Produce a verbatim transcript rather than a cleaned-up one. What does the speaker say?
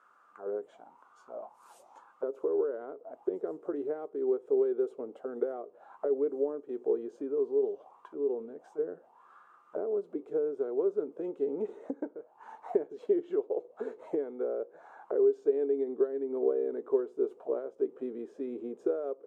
direction. So that's where we're at. I think I'm pretty happy with the way this one turned out. I would warn people, you see those little two little nicks there? That was because I wasn't thinking as usual, and uh, I was sanding and grinding away, and of course this plastic P V C heats up,